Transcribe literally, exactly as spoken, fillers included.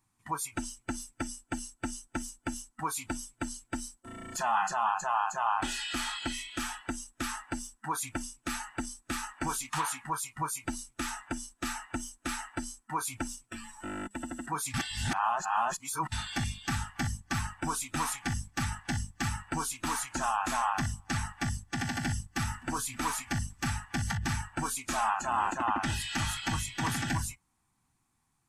Pussy. Pussy. Time. Time. Time. Time. Pussy. Pussy. Pussy. Pussy. Pussy. Pussy. Pussy. Eyes. Eyes. Be so. Pussy. Pussy. Pussy. Pussy. Time. Time. Pussy. Pussy. Pussy. Time. Time. Time. Pussy. Pussy. Pussy. Pussy.